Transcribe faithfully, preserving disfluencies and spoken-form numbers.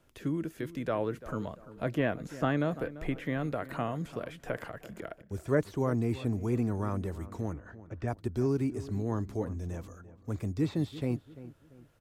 two to fifty dollars per month. Again, sign up at patreon.com slash techhockeyguy. With threats to our nation waiting around every corner, adaptability is more important than ever. When conditions change...